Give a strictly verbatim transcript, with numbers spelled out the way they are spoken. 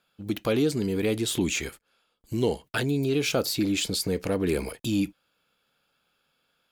быть полезными в ряде случаев, но они не решат все личностные проблемы. И